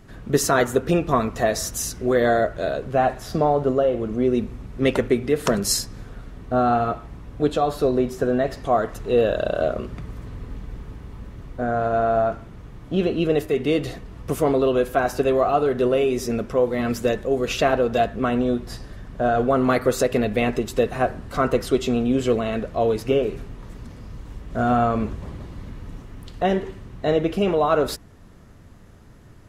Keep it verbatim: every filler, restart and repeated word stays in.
besides the ping pong tests where uh, that small delay would really make a big difference, uh, which also leads to the next part. Uh, uh, even even if they did perform a little bit faster, there were other delays in the programs that overshadowed that minute uh, one microsecond advantage that ha- context switching in userland always gave. Um, and and it became a lot of